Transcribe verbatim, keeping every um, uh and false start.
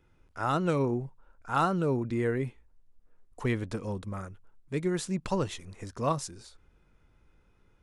I know, I know, dearie, quavered the old man, vigorously polishing his glasses.